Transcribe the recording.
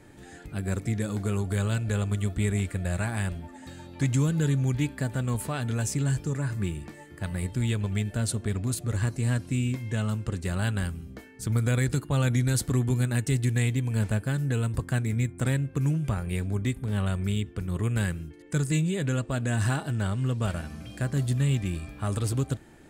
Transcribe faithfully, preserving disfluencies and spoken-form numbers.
agar tidak ugal-ugalan dalam menyupiri kendaraan. Tujuan dari mudik, kata Nova, adalah silaturahmi. Karena itu ia meminta sopir bus berhati-hati dalam perjalanan. Sementara itu, Kepala Dinas Perhubungan Aceh Junaidi mengatakan dalam pekan ini tren penumpang yang mudik mengalami penurunan. Tertinggi adalah pada H enam Lebaran, kata Junaidi. Hal tersebut ter